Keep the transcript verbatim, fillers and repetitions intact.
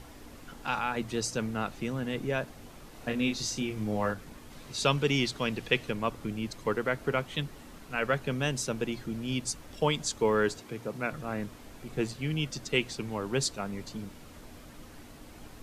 I just am not feeling it yet. I need to see more. Somebody is going to pick him up who needs quarterback production, and I recommend somebody who needs point scorers to pick up Matt Ryan, because you need to take some more risk on your team.